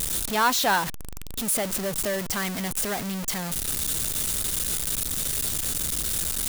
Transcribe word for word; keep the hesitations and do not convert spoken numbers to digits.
Yasha, he said for the third time in a threatening tone.